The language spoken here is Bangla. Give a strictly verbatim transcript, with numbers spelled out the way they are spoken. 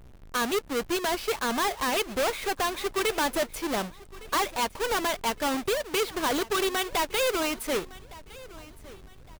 আমি প্রতি মাসে আমার আয় দশ শতাংশ করে বাঁচাচ্ছিলাম, আর এখন আমার অ্যাকাউন্টে বেশ ভালো পরিমাণ টাকাই রয়েছে।